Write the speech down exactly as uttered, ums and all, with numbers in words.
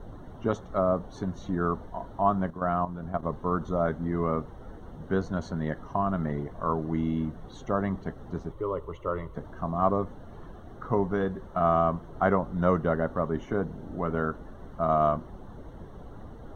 just uh, since you're on the ground and have a bird's eye view of business and the economy, are we starting to, does it feel like we're starting to come out of COVID? Um, I don't know, Doug, I probably should, whether uh,